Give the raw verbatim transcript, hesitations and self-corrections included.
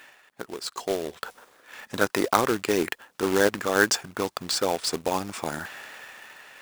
It was cold, and at the outer gate the Red Guards had built themselves a bonfire.